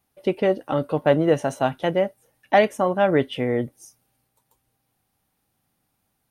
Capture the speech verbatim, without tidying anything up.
Connecticut en compagnie de sa sœur cadette, Alexandra Richards.